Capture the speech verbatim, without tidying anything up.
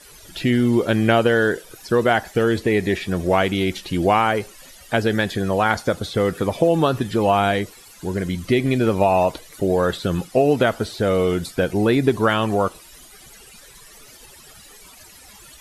to another Throwback Thursday edition of Y D H T Y. As I mentioned in the last episode, for the whole month of July, we're going to be digging into the vault for some old episodes that laid the groundwork